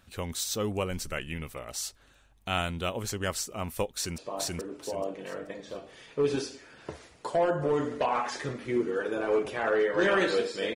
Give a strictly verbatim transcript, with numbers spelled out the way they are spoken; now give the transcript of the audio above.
belong so well into that universe. And uh, obviously we have um, Fox in... Spot for the plug and everything, so it was this cardboard box computer that I would carry around with me.